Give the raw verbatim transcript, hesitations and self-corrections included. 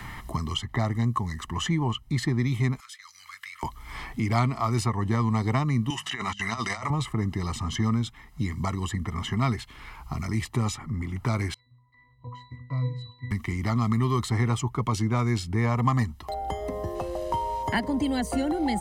cuando se cargan con explosivos y se dirigen hacia un objetivo. Irán ha desarrollado una gran industria nacional de armas frente a las sanciones y embargos internacionales. Analistas militares occidentales sostienen que Irán a menudo exagera sus capacidades de armamento. A continuación, un mensaje